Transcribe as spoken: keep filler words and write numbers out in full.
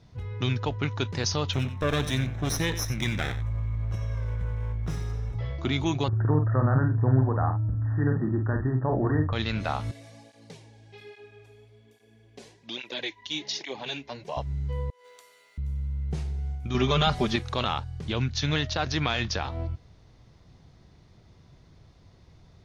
눈꺼풀 끝에서 좀 떨어진 곳에 생긴다. 그리고 겉으로 드러나는 경우보다 치료되기까지 더 오래 걸린다. 눈다래끼 치료하는 방법. 누르거나 꼬집거나 염증을 짜지 말자.